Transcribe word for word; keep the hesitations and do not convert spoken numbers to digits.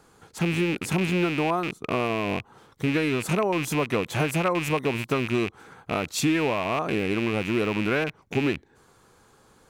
삼십, 삼십 년 동안 어, 굉장히 살아올 수밖에 잘 살아올 수밖에 없었던 그 아, 지혜와 예, 이런 걸 가지고 여러분들의 고민